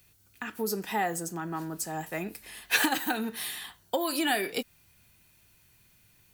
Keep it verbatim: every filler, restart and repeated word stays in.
apples and pears, as my mum would say, I think. um, or, you know, if